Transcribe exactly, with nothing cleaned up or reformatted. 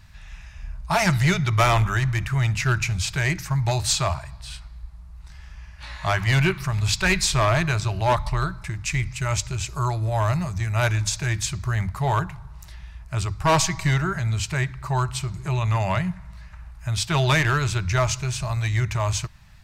I have viewed the boundary between church and state from both sides. I viewed it from the state side as a law clerk to Chief Justice Earl Warren of the United States Supreme Court, as a prosecutor in the state courts of Illinois, and still later as a justice on the Utah Supreme Court.